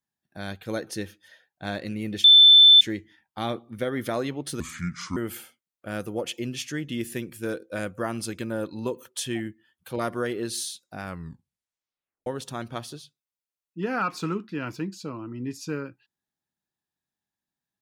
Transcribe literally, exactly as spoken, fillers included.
uh, collective uh, in the industry are very valuable to the future of uh, the watch industry? Do you think that uh, brands are going to look to collaborators um, more as time passes? Yeah, absolutely. I think so. I mean, it's a